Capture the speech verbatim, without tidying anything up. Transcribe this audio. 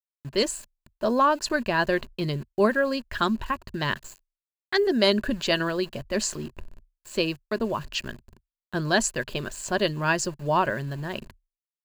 This, the logs were gathered in an orderly, compact mass, and the men could generally get their sleep, save for the watchman, unless there came a sudden rise of water in the night.